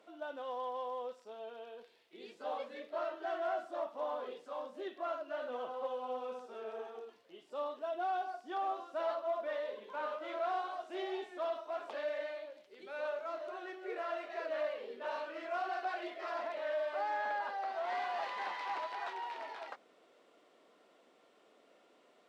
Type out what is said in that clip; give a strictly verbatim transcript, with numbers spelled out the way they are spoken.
La noce, ils sont y pas de la noce, enfants, ils sont y pas de la noce. Ils sont de la nation, ça bombé, ils partiront s'ils sont forcés. Ils meurent entre les pirates et les cadets, ils abriront la barricade.